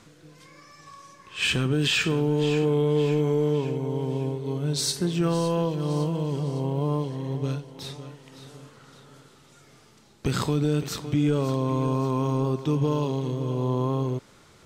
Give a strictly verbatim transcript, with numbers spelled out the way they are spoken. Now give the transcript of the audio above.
شب شوق و استجابت به خودت بیا دوباره.